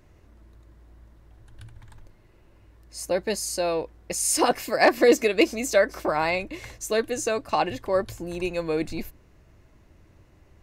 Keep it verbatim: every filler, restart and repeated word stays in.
Slurp is so... Suck forever is gonna make me start crying. Slurp is so cottagecore pleading emoji.